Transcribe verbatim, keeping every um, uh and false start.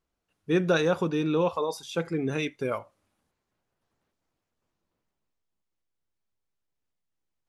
بيبدأ ياخد ايه اللي هو خلاص الشكل النهائي بتاعه.